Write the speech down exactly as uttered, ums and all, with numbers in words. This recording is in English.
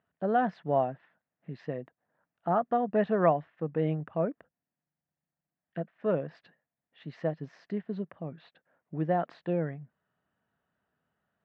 "Alas, wife," he said, "art thou better off for being Pope?" At first she sat as stiff as a post, without stirring.